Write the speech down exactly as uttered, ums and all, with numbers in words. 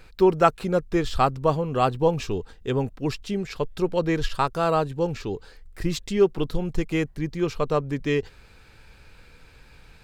উত্তর দাক্ষিণাত্যের সাতবাহন রাজবংশ এবং পশ্চিম সত্রপদের সাকা রাজবংশ খ্রিস্টীয় প্রথম থেকে তৃতীয় শতাব্দীতে